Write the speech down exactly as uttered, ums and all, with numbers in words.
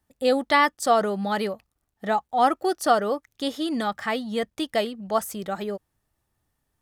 एउटा चरो मऱ्यो र अर्को चरो केही नखाई यत्तिकै बसिरह्यो।